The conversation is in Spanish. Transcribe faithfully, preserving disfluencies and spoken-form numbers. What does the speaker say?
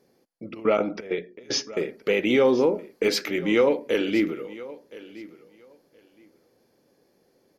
Durante este período escribió el libro.